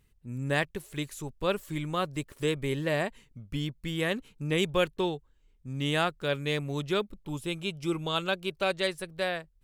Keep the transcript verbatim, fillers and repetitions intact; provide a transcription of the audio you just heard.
Netflix उप्पर फिल्मां दिखदे बेल्लै वीपीऐन्न नेईं बरतो। नेहा करने मूजब तुसें गी जुर्माना कीता जाई सकदा ऐ।